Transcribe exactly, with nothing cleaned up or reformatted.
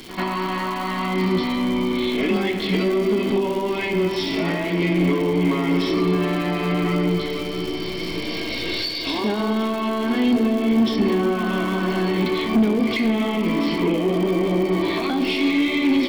And I killed the boy who sang in no man's land. Silent night, no careless roll, a king is